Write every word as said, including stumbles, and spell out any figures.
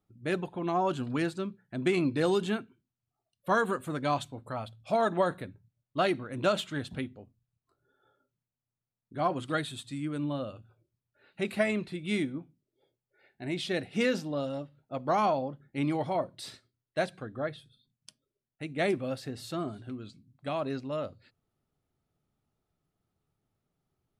biblical knowledge and wisdom, and being diligent, fervent for the gospel of Christ, hard-working, labor, industrious people. God was gracious to you in love. He came to you, and He shed His love abroad in your hearts. That's pretty gracious. He gave us His Son, who is God is love.